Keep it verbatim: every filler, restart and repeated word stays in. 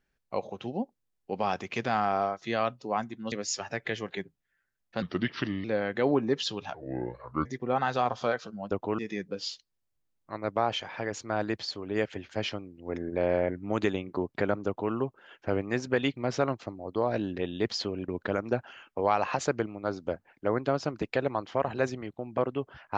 او خطوبه. وبعد كده في عرض وعندي مناسبة بس محتاج كاجوال كده. انت ليك في ال- جو اللبس والحاجات وحاجات. دي كلها انا عايز اعرف رايك في الموضوع ده كله ديت بس. انا بعشق حاجه اسمها لبس، وليا في الفاشن والموديلنج والكلام ده كله. فبالنسبه ليك مثلا في موضوع ال- اللبس وال- والكلام ده، هو على حسب المناسبه. لو انت مثلا بتتكلم عن فرح، لازم يكون برضو